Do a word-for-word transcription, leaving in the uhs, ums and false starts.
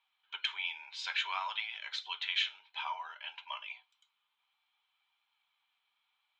between sexuality, exploitation, power, and money.